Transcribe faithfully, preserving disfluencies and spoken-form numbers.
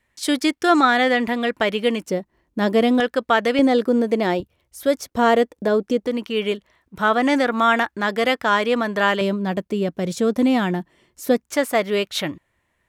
ശുചിത്വ മാനദണ്ഡങ്ങൾ പരിഗണിച്ച് നഗരങ്ങൾക്ക് പദവി നൽകുന്നതിനായി സ്വച്ഛ് ഭാരത് ദൗത്യത്തിനു കീഴിൽ ഭവനനിർമ്മാണ നഗര കാര്യ മന്ത്രാലയം നടത്തിയ പരിശോധനയാണ് സ്വച്ഛ സർവേക്ഷൺ.